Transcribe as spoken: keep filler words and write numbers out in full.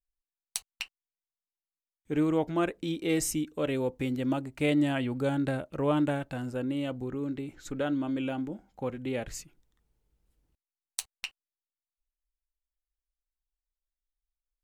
Riwruok mar E A C oriwo pinje mag Kenya, Uganda, Rwanda, Tanzania, Burundi, Sudan ma Milambo kod D R C.